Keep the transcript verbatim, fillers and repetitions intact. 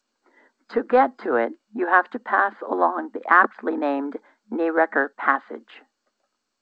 To get to it, you have to pass along the aptly named Kneerecker Passage.